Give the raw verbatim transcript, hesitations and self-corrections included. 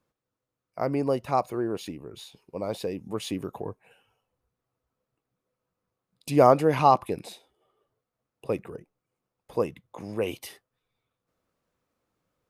I mean, like, top three receivers when I say receiver core. DeAndre Hopkins played great. Played great.